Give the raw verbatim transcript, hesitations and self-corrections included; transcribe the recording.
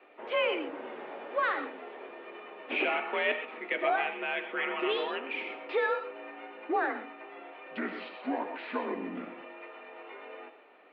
two, one. Shockwave, you get behind that green one on orange. Two, one. Destruction.